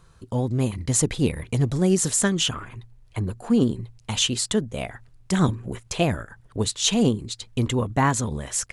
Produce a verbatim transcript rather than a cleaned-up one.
The old man disappeared in a blaze of sunshine, and the queen, as she stood there, dumb with terror, was changed into a basilisk.